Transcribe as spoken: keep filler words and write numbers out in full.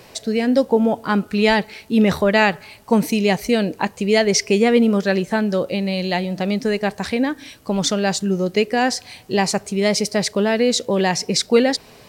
Estudiando cómo ampliar y mejorar conciliación, actividades que ya venimos realizando en el Ayuntamiento de Cartagena, como son las ludotecas, las actividades extraescolares o las escuelas.